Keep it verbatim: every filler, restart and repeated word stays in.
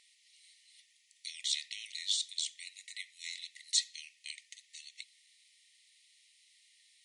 Els atoles es van atribuir la principal part de la victòria.